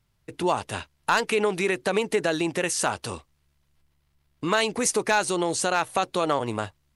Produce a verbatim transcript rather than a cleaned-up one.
effettuata, anche non direttamente dall'interessato. Ma in questo caso non sarà affatto anonima.